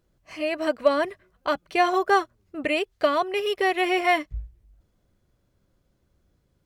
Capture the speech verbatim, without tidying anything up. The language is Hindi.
हे भगवान! अब क्या होगा? ब्रेक काम नहीं कर रहे हैं।